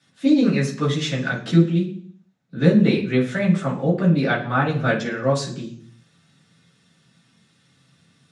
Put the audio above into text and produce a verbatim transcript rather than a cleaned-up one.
Feeling his position acutely, Linde refrained from openly admiring her generosity.